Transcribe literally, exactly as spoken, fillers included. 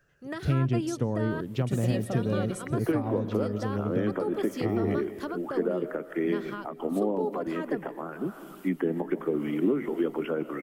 tangent story, we're jumping ahead to the, to the college years a little bit. Parece que un jerarca que acomoda un pariente está mal y tenemos que prohibirlo. Yo voy a apoyar el